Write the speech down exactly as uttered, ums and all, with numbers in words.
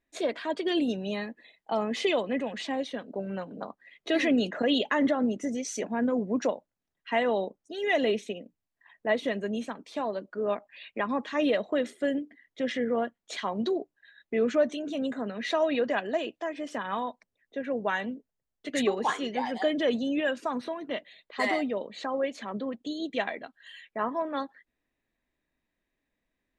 且它这个里面，嗯、呃，是有那种筛选功能的，就是你可以按照你自己喜欢的舞种，还有音乐类型，来选择你想跳的歌，然后它也会分，就是说强度，比如说今天你可能稍微有点累，但是想要就是玩这个游戏，就是跟着音乐放松一点，它就有稍微强度低一点的。然后呢，